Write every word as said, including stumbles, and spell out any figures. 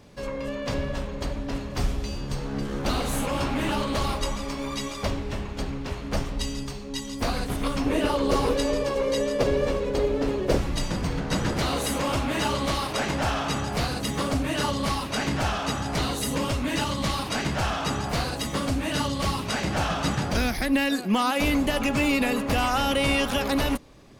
احنا ما يندق بينا التاريخ، احنا